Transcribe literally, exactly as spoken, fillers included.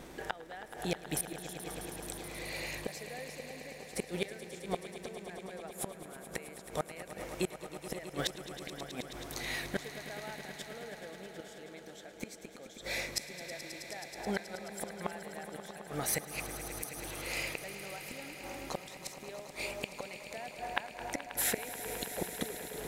audaz y ambiciosa. Las edades de Monte constituyeron una nueva forma de exponer y de conocer nuestro patrimonio. No se trataba tan solo de reunir los elementos artísticos, sino de habilitar una nueva forma de darlos a conocer. La innovación consistió en conectar arte, fe y cultura.